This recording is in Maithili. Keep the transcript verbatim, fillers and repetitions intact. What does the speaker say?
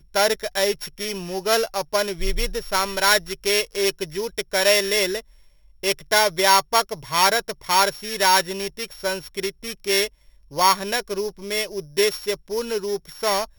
तर्क अछि कि मुगल अपन विविध साम्राज्यके एकजुट करय लेल एकटा व्यापक भारत फारसी राजनीतिक संस्कृतिके वाहनक रूपमे उद्देश्यपूर्ण रूपसँ